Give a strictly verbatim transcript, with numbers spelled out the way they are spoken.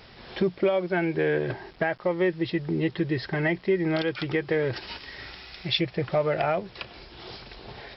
two plugs on the back of it which you need to disconnect it in order to get the shifter cover out.